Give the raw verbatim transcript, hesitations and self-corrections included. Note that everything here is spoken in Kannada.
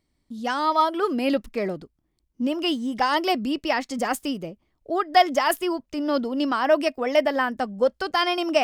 ಯಾವಾಗ್ಲೂ ಮೇಲುಪ್ಪು ಕೇಳೋದು! ನಿಮ್ಗೆ ಈಗಾಗ್ಲೇ ಬಿ.ಪಿ. ಅಷ್ಟ್ ಜಾಸ್ತಿ ಇದೆ, ಊಟ್ದಲ್ ಜಾಸ್ತಿ ಉಪ್ಪು ತಿನ್ನೋದು ನಿಮ್ ಆರೋಗ್ಯಕ್ ಒಳ್ಳೇದಲ್ಲ ಅಂತ ಗೊತ್ತು ತಾನೇ ನಿಮ್ಗೆ!